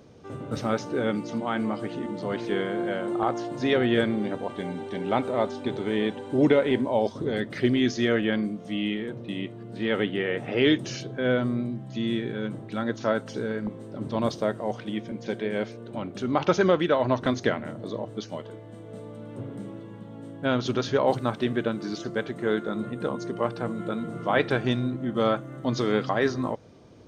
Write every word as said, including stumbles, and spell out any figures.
Das heißt, ähm, zum einen mache ich eben solche äh, Arztserien, ich habe auch den, den Landarzt gedreht oder eben auch äh, Krimiserien wie die Serie Held, ähm, die äh, lange Zeit äh, am Donnerstag auch lief im Z D F und mache das immer wieder auch noch ganz gerne, also auch bis heute. Ja, so dass wir auch, nachdem wir dann dieses Sabbatical dann hinter uns gebracht haben, dann weiterhin über unsere Reisen auf